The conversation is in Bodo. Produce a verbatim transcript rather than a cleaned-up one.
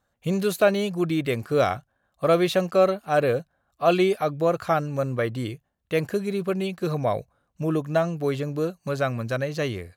हिन्दुस्तानी गुदि देंखोआ रविशंकर आरो अली आकबर खान मोन बायदि देंखोगिरिफोरनि गोहोमाव मुलुगनां बयजोंबो मोजां मोनजानाय जायो।